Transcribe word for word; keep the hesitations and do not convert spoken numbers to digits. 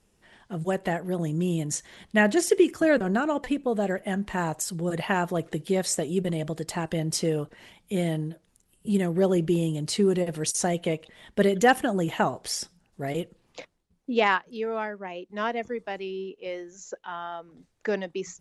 of what that really means. Now, just to be clear, though, not all people that are empaths would have like the gifts that you've been able to tap into in, you know, really being intuitive or psychic, but it definitely helps, right? Yeah, you are right. Not everybody is um, going to be